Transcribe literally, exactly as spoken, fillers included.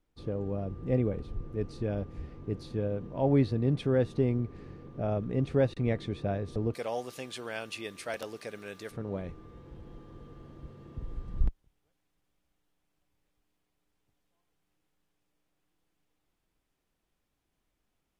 So, uh, anyways, it's uh, it's uh, always an interesting, um, interesting exercise to look at all the things around you and try to look at them in a different way.